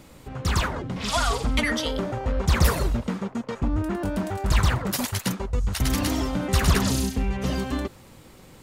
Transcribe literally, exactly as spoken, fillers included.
Low energy.